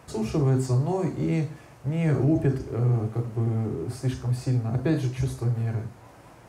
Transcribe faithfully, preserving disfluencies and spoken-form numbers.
Сушивается, но и не лупит э, как бы слишком сильно. Опять же, чувство меры.